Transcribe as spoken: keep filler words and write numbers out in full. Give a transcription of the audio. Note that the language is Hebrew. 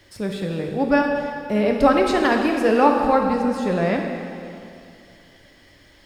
סלש של אובר. הם טוענים שנהגים זה לא ה-core business שלהם.